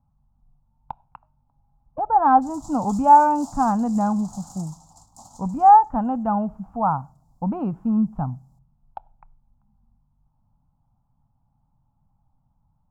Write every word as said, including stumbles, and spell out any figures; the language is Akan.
Ebe na azinti na obiara nka ne dan ho fufu. Obiara ka ne dan ho fufu a obe efintam.